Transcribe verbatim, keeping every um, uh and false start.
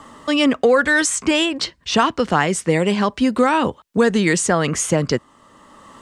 million orders stage? Shopify's there to help you grow. Whether you're selling scented